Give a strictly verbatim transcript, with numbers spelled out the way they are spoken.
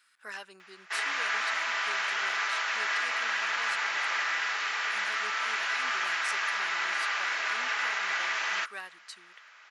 for having been too ready to forgive the witch who had taken her husband from her, and had repaid a hundred acts of kindness by unpardonable ingratitude.